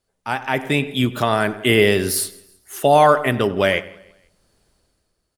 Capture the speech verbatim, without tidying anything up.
I, I think UConn is far and away